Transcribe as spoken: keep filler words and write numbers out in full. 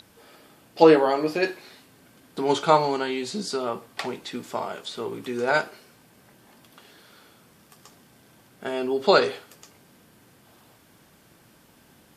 play around with it. The most common one I use is uh, zero point two five, so we do that. And we'll play.